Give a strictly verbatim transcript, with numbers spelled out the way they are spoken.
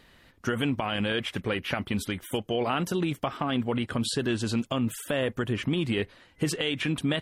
Driven by an urge to play Champions League football and to leave behind what he considers as an unfair British media, his agent met